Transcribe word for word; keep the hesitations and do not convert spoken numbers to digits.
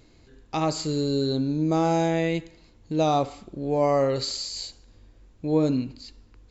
As my love was wounded,